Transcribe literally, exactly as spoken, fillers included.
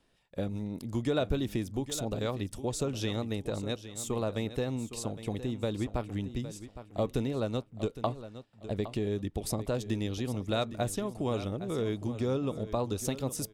Euh, Google, Apple et Facebook sont d'ailleurs les trois seuls géants de l'Internet sur la vingtaine qui, sont, qui ont été évalués par Greenpeace à obtenir la note de A, avec euh, des pourcentages d'énergie renouvelable assez encourageants. Euh, Google, on parle de cinquante-six